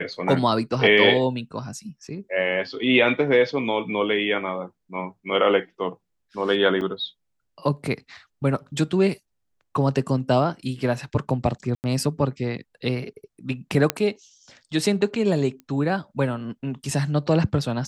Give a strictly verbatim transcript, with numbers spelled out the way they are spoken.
personal. Como Hábitos Eh, Atómicos, así, ¿sí? eso. Y antes de eso no, no leía nada, no, no era lector, no leía libros. Ok, bueno, yo tuve, como te contaba, y gracias por compartirme eso, porque eh, di- creo que yo siento que la lectura, bueno, n- n- quizás no todas las personas